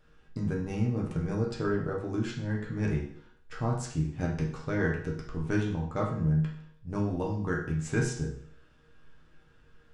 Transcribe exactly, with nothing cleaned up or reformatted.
In the name of the Military Revolutionary Committee, Trotsky had declared that the provisional government no longer existed.